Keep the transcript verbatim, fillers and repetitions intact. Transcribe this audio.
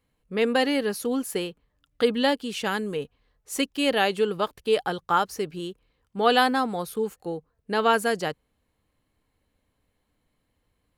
ممبر رسول سے قبلہ کی شان میں سکے رائج الوقت کے القاب سے بھی مولانا موصوف کو نوازا جا